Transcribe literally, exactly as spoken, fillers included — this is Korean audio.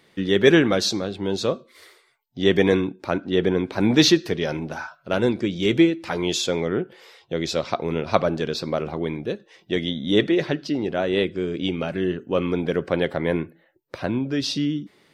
예배를 말씀하시면서 예배는 반, 예배는 반드시 드려야 한다라는 그 예배의 당위성을 여기서 하, 오늘 하반절에서 말을 하고 있는데 여기 예배할지니라의 그 이 말을 원문대로 번역하면 반드시